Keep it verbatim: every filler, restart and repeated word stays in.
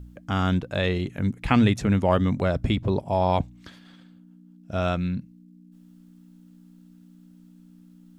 and a um, can lead to an environment where people are um,